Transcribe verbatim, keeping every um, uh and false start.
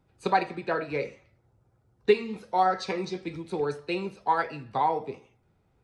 Somebody could be thirty-eight. Things are changing for you, Taurus. Things are evolving.